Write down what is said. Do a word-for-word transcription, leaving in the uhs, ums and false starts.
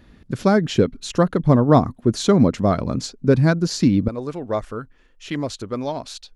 The flagship struck upon a rock with so much violence that had the sea been a little rougher, she must have been lost.